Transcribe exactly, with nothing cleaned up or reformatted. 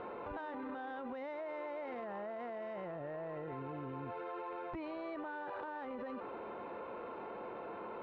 on my way. Be my eyes and